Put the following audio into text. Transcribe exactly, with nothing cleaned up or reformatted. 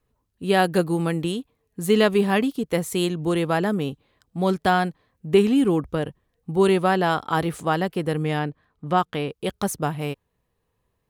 یا گگو منڈی ضلع وہاڑی کی تحصیل بورے والا میں ملتان دہلی روڈ پر بورے والا عارف والا کے درمیان واقع ایک قصبہ ہے ۔